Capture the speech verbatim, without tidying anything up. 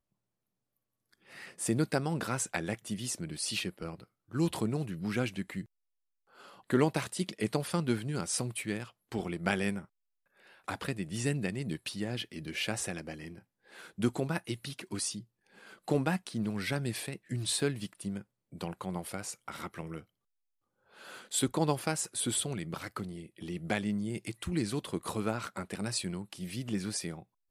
C'est notamment grâce à l'activisme de Sea Shepherd, l'autre nom du bougeage de cul, que l'Antarctique est enfin devenu un sanctuaire pour les baleines. Après des dizaines d'années de pillage et de chasse à la baleine, de combats épiques aussi, combats qui n'ont jamais fait une seule victime dans le camp d'en face, rappelons-le. Ce camp d'en face, ce sont les braconniers, les baleiniers et tous les autres crevards internationaux qui vident les océans